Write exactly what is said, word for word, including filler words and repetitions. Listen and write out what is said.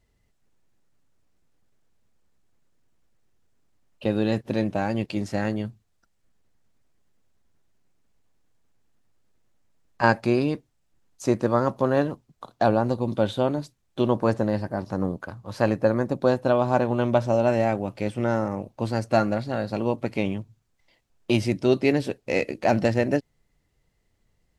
Que dure treinta años, quince años. Aquí, si te van a poner hablando con personas, tú no puedes tener esa carta nunca. O sea, literalmente puedes trabajar en una envasadora de agua, que es una cosa estándar, ¿sabes? Algo pequeño. Y si tú tienes eh, antecedentes